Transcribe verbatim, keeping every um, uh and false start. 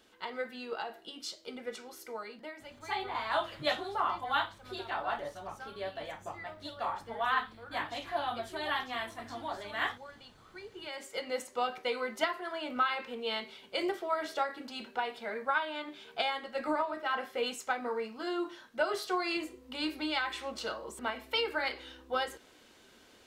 and review of each individual story. There's a ใช่แล้วอย่าเพิ่งบอกเพราะว่าพี่กะว่าเดี๋ยวจะบอกทีเดียวแต่อยากบอกแม็กกี้ก่อนเพราะว่าอยากให้เธอมาช่วยรายงานฉันทั้งหมดเลยนะcreepiest in this book. They were definitely, in my opinion, In the Forest Dark and Deep by Carrie Ryan and The Girl Without a Face by Marie Lu. Those stories gave me actual chills. My favorite was